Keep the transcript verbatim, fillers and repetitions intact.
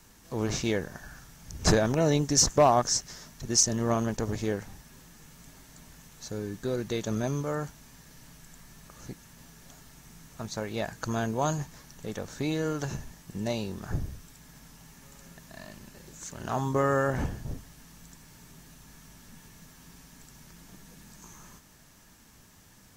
over here. So I'm gonna link this box to this environment over here. So you go to data member, click, I'm sorry, yeah, command one, data field, name, and phone number,